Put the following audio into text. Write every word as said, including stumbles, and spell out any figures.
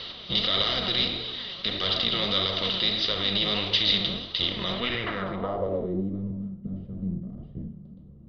I caladri che partirono dalla fortezza venivano uccisi tutti, ma quelli che arrivavano venivano lasciati in pace.